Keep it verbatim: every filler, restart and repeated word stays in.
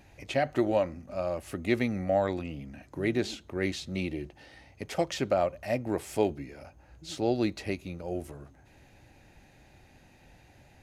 Chapter one, uh, Forgiving Marlene, Greatest Grace Needed. It talks about agoraphobia slowly taking over